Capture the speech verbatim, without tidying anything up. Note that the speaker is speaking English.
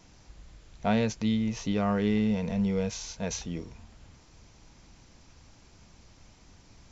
I S D C R A and N U S S U